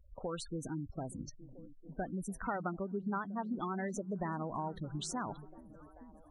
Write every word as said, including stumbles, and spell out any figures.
course was unpleasant. But Missus Carbuncle did not have the honors of the battle all to herself.